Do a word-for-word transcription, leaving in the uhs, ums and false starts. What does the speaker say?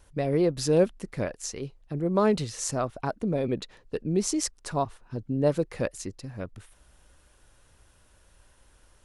Mary observed the curtsy and reminded herself at the moment that Missus Toff had never curtsied to her before.